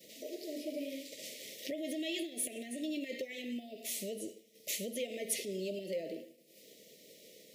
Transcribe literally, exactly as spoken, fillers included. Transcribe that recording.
我做好的。二回子买衣裳，上半身给你买短羊毛裤子，裤子要买长羊毛才要的。